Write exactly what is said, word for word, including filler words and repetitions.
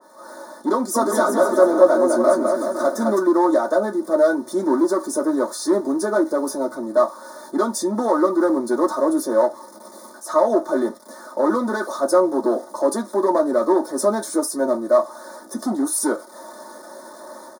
이런 기사들이 안 나온다는 건 아니지만 같은 논리로 야당을 비판한 비논리적 기사들 역시 문제가 있다고 생각합니다. 이런 진보 언론들의 문제도 다뤄주세요. 사오오팔 님, 언론들의 과장 보도, 거짓 보도만이라도 개선해 주셨으면 합니다. 특히 뉴스.